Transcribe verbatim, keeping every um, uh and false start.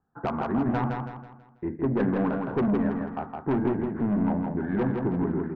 Tamarina est également la première à poser le fondement de l'entomologie.